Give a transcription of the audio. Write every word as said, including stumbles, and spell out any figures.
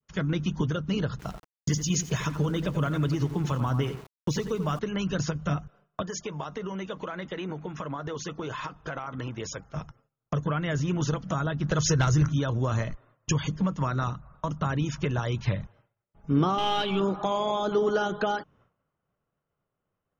करने की कुदरत नहीं रखता। जिस चीज के हक होने का कुरान मजीद हुक्म फरमा दे उसे कोई बातिल नहीं कर सकता, और जिसके बातिल होने का कुरान करीम हुक्म फरमा दे उसे कोई हक करार नहीं दे सकता। और कुरान अजीम उस रब ताला की तरफ से नाजिल किया हुआ है जो हिकमत वाला और तारीफ के लायक है। मा युक़ालु लका